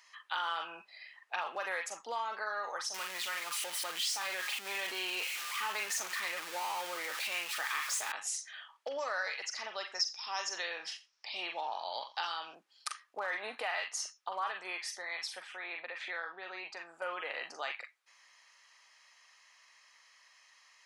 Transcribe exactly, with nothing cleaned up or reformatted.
Um, uh, whether it's a blogger or someone who's running a full-fledged site or community, having some kind of wall where you're paying for access. Or it's kind of like this positive paywall um, where you get a lot of the experience for free, but if you're really devoted, like